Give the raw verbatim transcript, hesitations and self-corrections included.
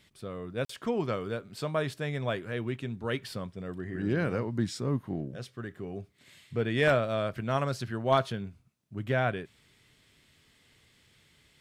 So that's cool, though. That somebody's thinking like, hey, we can break something over here. Yeah, that would be so cool. That's pretty cool. But uh, yeah, uh, if Anonymous, if you're watching, we got it.